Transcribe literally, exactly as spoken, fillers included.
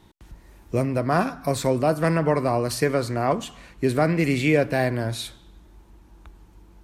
L'endemà, els soldats van abordar les seves naus i es van dirigir a Atenes.